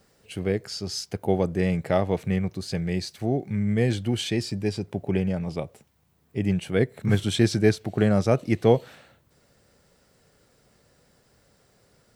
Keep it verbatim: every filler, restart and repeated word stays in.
човек с такова ДНК в нейното семейство между шест и десет поколения назад. Един човек между шест и десет поколения назад и то